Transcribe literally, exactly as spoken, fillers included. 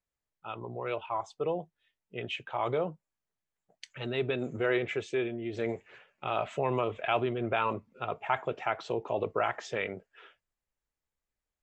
uh, Memorial Hospital in Chicago. And they've been very interested in using a form of albumin-bound uh, paclitaxel called Abraxane